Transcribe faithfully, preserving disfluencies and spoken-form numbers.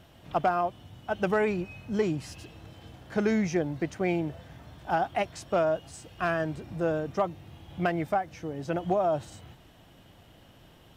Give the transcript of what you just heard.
about, at the very least, collusion between uh, experts and the drug manufacturers, and at worst,